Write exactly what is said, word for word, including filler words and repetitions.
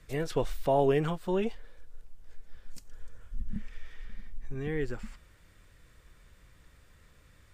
Ants will fall in, hopefully. And there is a